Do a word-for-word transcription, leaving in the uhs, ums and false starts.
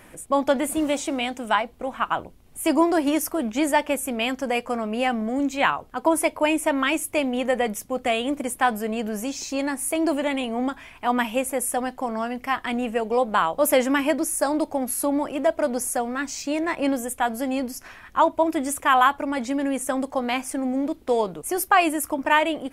Bom, todo esse investimento vai para o ralo. Segundo risco, desaquecimento da economia mundial. A consequência mais temida da disputa entre Estados Unidos e China, sem dúvida nenhuma, é uma recessão econômica a nível global, ou seja, uma redução do consumo e da produção na China e nos Estados Unidos, ao ponto de escalar para uma diminuição do comércio no mundo todo. Se os países comprarem e